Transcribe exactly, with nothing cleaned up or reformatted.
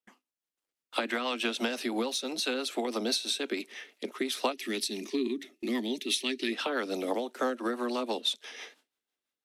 Hydrologist Matthew Wilson says for the Mississippi, increased flood threats include normal to slightly higher than normal current river levels.